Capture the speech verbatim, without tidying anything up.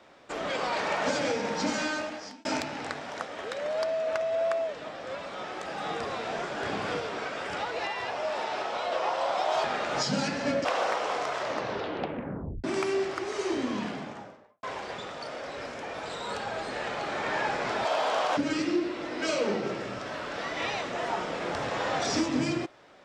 Three, no.